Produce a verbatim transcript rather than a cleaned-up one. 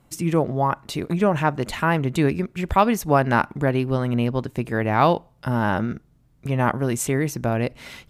you don't want to, you don't have the time to do it. You're probably just one, not ready, willing, and able to figure it out. Um, you're not really serious about it.